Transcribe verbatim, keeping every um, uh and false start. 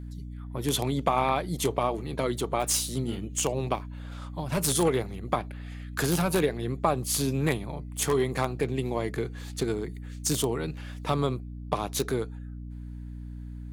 哦，就从一八一九八五年到一九八七年中吧，哦，他只做了两年半，可是他这两年半之内哦，邱元康跟另外一个这个制作人，他们把这个